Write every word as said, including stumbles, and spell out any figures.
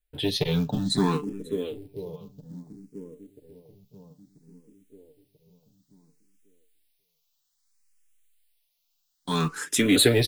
之前工作工作经理身边